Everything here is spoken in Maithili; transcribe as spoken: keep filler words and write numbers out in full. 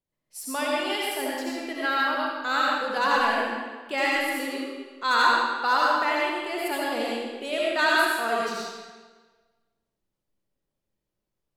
स्मरणीय संक्षिप्त नामक आन उदाहरण कैन स्लिम आ पाव पेनिंग के संगहि पेमडास अछि।